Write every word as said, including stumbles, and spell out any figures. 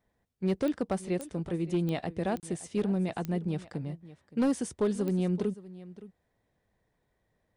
Не только посредством проведения операций с фирмами-однодневками, но и с использованием других